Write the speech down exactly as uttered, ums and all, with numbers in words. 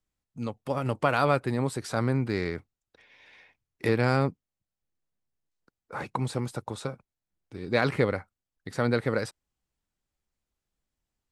no, pa- no paraba, teníamos examen de, era, ay, ¿cómo se llama esta cosa? De, de álgebra, examen de álgebra.